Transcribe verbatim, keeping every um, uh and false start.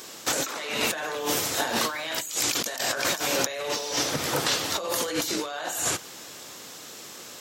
state and federal uh, grants that are coming available, hopefully to us.